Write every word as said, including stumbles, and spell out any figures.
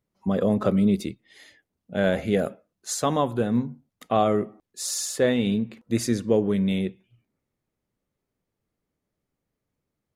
my own community uh, here. Some of them are saying this is what we need.